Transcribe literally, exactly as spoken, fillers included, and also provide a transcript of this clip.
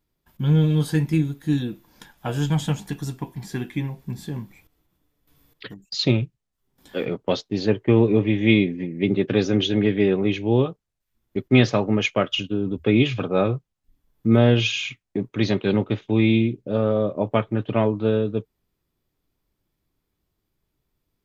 Mas no, no sentido que às vezes nós temos que ter coisa para conhecer aqui e não conhecemos. Sim, eu posso dizer que eu, eu vivi vinte e três anos da minha vida em Lisboa. Eu conheço algumas partes do, do país, verdade, mas, eu, por exemplo, eu nunca fui ah, ao Parque Natural da, da